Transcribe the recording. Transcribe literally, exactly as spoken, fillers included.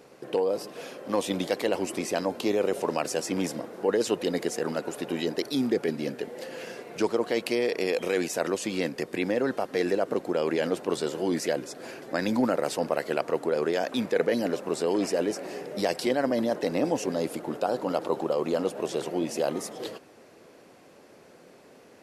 Todas nos indica que la justicia no quiere reformarse a sí misma, por eso tiene que ser una constituyente independiente. Yo creo que hay que eh, revisar lo siguiente. Primero, el papel de la Procuraduría en los procesos judiciales. No hay ninguna razón para que la Procuraduría intervenga en los procesos judiciales y aquí en Armenia tenemos una dificultad con la Procuraduría en los procesos judiciales.